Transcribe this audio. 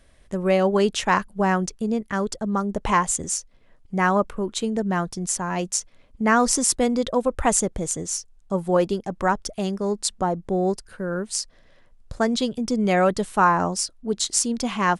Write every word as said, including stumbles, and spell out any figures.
The railway track wound in and out among the passes, now approaching the mountain-sides, now suspended over precipices, avoiding abrupt angles by bold curves, plunging into narrow defiles which seemed to have